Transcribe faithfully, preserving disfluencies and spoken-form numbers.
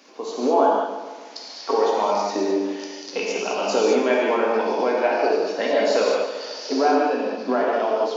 plus one corresponds to x of l. And so you might be wondering, well, what exactly is this thing? And so rather than writing l plus